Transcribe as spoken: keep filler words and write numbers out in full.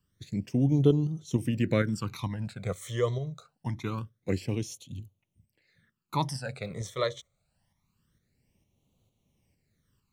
Tugenden sowie die beiden Sakramente der Firmung und der Eucharistie. Gotteserkenntnis vielleicht